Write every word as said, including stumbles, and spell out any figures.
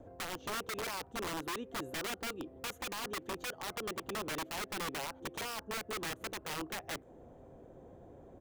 पहुंचने के लिए आपकी मंजूरी की जरूरत होगी। उसके बाद ये फीचर ऑटोमेटिकली वेरीफाई करेगा कि क्या आपने अपने व्हाट्सएप अकाउंट का